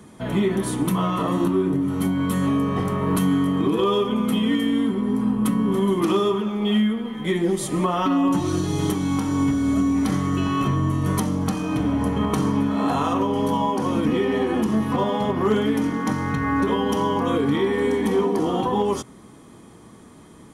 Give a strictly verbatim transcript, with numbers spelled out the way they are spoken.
It's my way, loving you, loving you against my will. I don't wanna hear the phone ring.